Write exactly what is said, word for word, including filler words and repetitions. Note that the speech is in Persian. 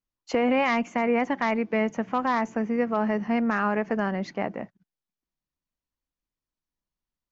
چهره اکثریت قریب به اتفاق اساتید واحدهای معارف دانشکده